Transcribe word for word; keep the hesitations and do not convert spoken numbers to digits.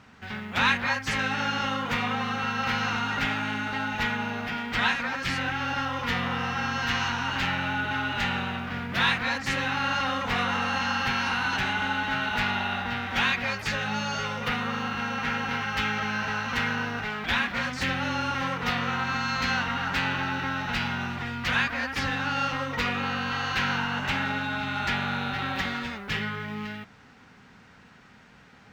I got someone, I got someone, I got someone, I got someone, I got someone, I got someone.